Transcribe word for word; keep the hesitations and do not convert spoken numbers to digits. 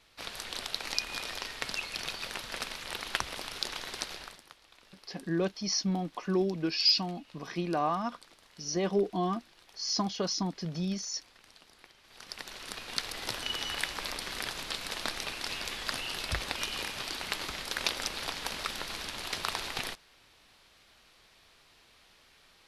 Lotissement Clos de Champ-Vrillard, zéro un, cent soixante-dix